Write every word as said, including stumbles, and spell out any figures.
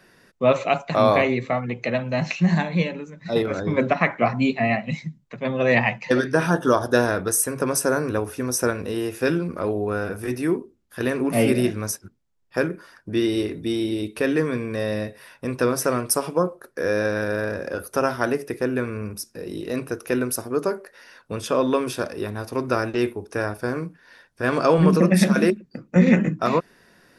واقف افتح اه مكيف واعمل الكلام ده. لا، هي لازم ايوه لازم ايوه. بتضحك لوحديها يعني. انت فاهم غير اي حاجه. هي بتضحك لوحدها، بس انت مثلا لو في مثلا ايه فيلم او فيديو، خلينا نقول في ايوه، ريل مثلا، حلو، بي بيتكلم ان انت مثلا صاحبك اه اقترح عليك تكلم، انت تكلم صاحبتك، وان شاء الله مش ه- يعني هترد عليك وبتاع، فاهم؟ فاهم اول ما تردش عليك اهو،